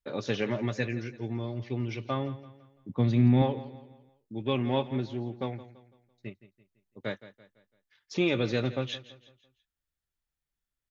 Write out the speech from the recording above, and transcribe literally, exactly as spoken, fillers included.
Ou seja, uma, uma série, no Ja- uma- um filme no Japão, o cãozinho morre, o dono morre, mas o cão. Sim, ok. Sim, é baseado em fatos.